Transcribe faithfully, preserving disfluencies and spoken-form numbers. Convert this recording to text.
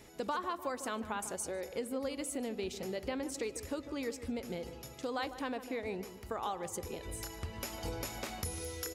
The Baja four sound processor is the latest innovation that demonstrates Cochlear's commitment to a lifetime of hearing for all recipients.